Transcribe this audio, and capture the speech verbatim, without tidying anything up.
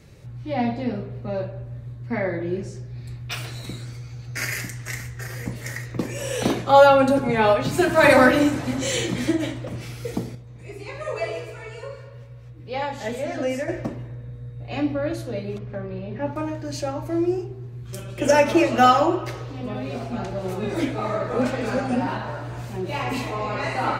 Yeah, I do, but priorities. Oh, that one took me out. She said priorities. Is Amber waiting for you? Yeah, she I is. See you later. Amber is waiting for me. Have fun at the show for me? Because I can't go. I know you can't go. Yeah,